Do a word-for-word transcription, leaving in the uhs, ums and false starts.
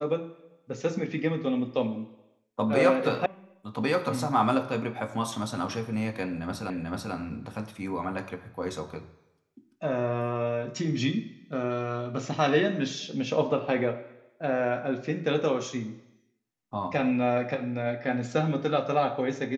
أبد، بس هاسمِر فيه جامد وأنا متطمن. طب إيه آآ الح أكتر طب إيه أكتر سهم إمم. عمل لك طيب ربح في مصر مثلًا، أو شايف إن هي كان مثلًا مثلًا دخلت فيه وعمل لك ربح كويس أو كده؟ آآ TMG آآ بس حاليًا مش مش أفضل حاجة. آآ ألفين تلاتة وعشرين آه. كان كان كان السهم طلع طلعة كويسة جدًا.